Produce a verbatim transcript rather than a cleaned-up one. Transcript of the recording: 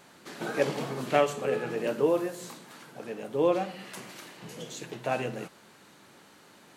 Quero cumprimentar os colegas vereadores, a vereadora, a secretária da